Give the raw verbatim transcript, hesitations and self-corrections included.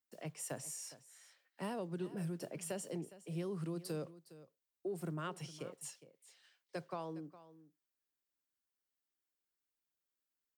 excess. Eh, wat bedoelt met grote excess? Een heel grote overmatigheid. Dat kan